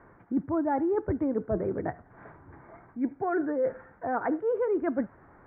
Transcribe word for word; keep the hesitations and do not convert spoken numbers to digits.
இப்போது அறியப்பட்டு இருப்பதை விட இப்பொழுது அங்கீகரிக்கப்பட்ட